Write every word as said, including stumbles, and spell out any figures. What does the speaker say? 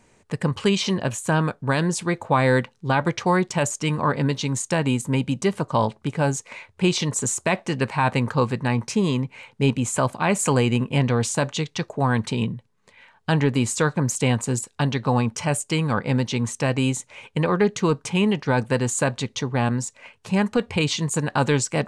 The completion of some R E M S-required laboratory testing or imaging studies may be difficult because patients suspected of having COVID nineteen may be self-isolating and or subject to quarantine. Under these circumstances, undergoing testing or imaging studies in order to obtain a drug that is subject to R E M S can put patients and others at